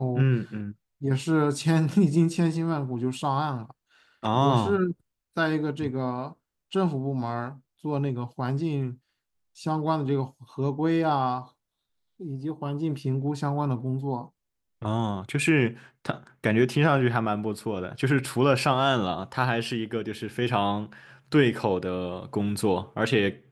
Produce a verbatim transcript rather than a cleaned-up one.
嗯嗯，也是千历经千辛万苦就上岸了。我哦是在一个这个政府部门儿做那个环境相关的这个合规啊，以及环境评估相关的工作。哦，就是他感觉听上去还蛮不错的，就是除了上岸了，他还是一个就是非常对口的工作，而且